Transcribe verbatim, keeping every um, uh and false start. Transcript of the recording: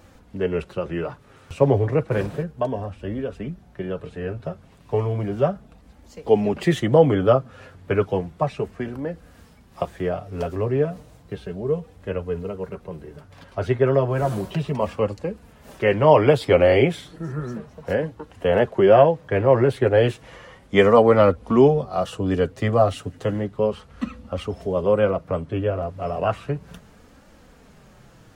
de nuestra ciudad. Somos un referente, vamos a seguir así, querida presidenta, con humildad, sí. con muchísima humildad, pero con paso firme hacia la gloria que seguro que nos vendrá correspondida. Así que enhorabuena, muchísima suerte, que no os lesionéis, ¿eh? tened cuidado, que no os lesionéis, y enhorabuena al club, a su directiva, a sus técnicos, a sus jugadores, a las plantillas, a la, a la base.